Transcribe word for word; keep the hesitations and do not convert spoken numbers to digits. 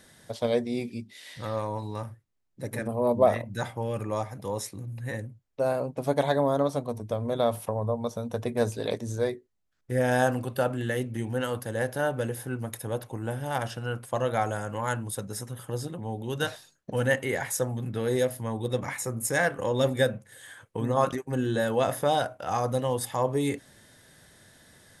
عشان العيد يجي. اه والله، ده ان كان هو بقى، ده حوار لوحده اصلا يعني. ده انت فاكر حاجة معينة مثلا كنت بتعملها في رمضان، مثلا انت تجهز للعيد ازاي؟ يا انا كنت قبل العيد بيومين او ثلاثة بلف المكتبات كلها عشان اتفرج على انواع المسدسات الخرز اللي موجودة، وانقي احسن بندقية في موجودة باحسن سعر والله بجد. مم. وبنقعد يوم الوقفة اقعد انا واصحابي